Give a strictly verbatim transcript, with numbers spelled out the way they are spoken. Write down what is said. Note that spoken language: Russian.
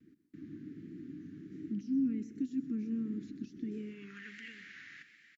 Джой, скажи, пожалуйста, что я ее люблю.